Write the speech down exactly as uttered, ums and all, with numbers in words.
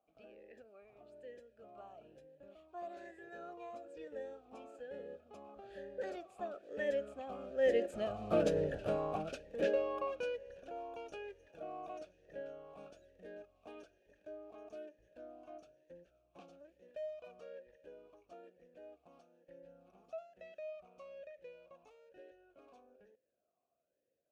dear, we're still goodbye. But as long as you love me so, let it snow, let it snow, let it snow.